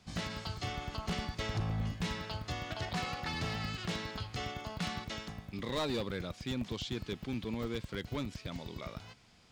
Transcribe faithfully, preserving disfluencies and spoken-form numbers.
Radio Abrera ciento siete punto nueve, frecuencia modulada.